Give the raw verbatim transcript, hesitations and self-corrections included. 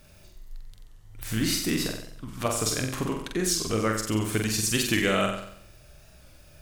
wichtig, was das Endprodukt ist? Oder sagst du, für dich ist wichtiger,